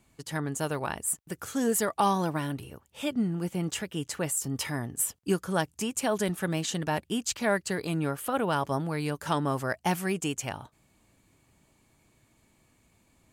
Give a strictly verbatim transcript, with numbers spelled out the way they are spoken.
determines otherwise. The clues are all around you, hidden within tricky twists and turns. You'll collect detailed information about each character in your photo album where you'll comb over every detail.